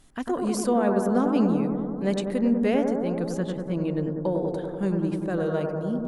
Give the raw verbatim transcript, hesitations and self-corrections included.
I thought you saw I was loving you, and that you couldn't bear to think of such a thing in an old, homely fellow like me.